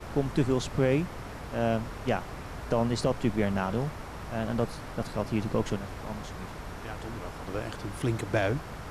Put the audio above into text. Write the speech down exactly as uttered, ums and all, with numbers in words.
komt te veel spray, uh, ja, dan is dat natuurlijk weer een nadeel. Uh, en dat, dat geldt hier natuurlijk ook zo net anders. Ja, donderdag hadden we echt een flinke bui.